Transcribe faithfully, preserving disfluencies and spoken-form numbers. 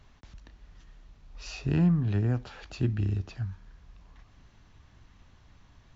семь лет в тибете